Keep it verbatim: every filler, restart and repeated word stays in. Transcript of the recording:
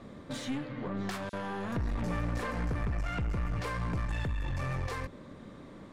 You were mine.